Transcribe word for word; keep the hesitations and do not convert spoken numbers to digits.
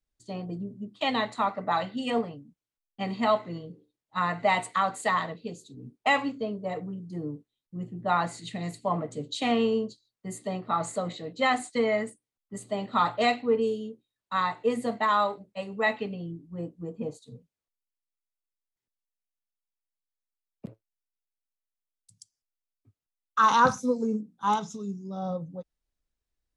understand that you, you cannot talk about healing and helping uh, that's outside of history. Everything that we do with regards to transformative change, this thing called social justice, this thing called equity, uh, is about a reckoning with, with history. I absolutely, I absolutely love what